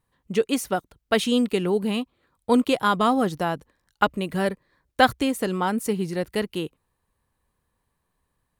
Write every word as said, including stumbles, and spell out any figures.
جو اس وقت پشین کے لوگ ہیں ان کے آباء و اجداد اپنے گھر تخت سلمان سے ہجرت کرکے